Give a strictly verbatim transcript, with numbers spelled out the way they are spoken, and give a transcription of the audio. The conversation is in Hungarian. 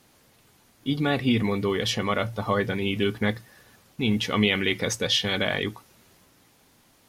Így már hírmondója se maradt a hajdani időknek, nincs, ami emlékeztessen rájuk.